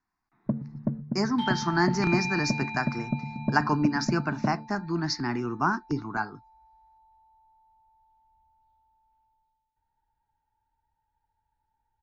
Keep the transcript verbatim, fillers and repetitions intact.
És un personatge més de l'espectacle, la combinació perfecta d'un escenari urbà i rural.